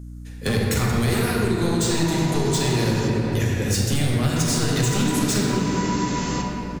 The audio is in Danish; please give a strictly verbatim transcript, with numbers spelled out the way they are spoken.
Øh, Capoeira vil du gå til, de vil gå til, ja, altså de er jo meget interesseret i